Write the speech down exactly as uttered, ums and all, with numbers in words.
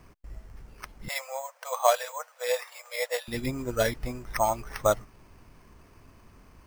He moved to Hollywood where he made a living writing songs for